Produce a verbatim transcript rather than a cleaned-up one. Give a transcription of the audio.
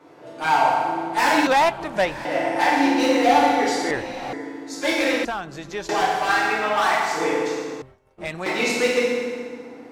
Now, how do you activate that? How do you get it out of your spirit? Speaking in tongues is just like finding a light switch. And when you speak in